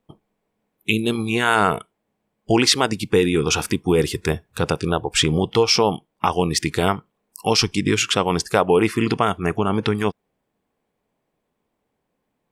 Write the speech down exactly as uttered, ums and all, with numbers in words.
είναι μια πολύ σημαντική περίοδος αυτή που έρχεται, κατά την άποψή μου, τόσο αγωνιστικά, όσο κυρίως εξαγωνιστικά. Μπορεί οι φίλοι του Παναθηναϊκού να μην το νιώθουν.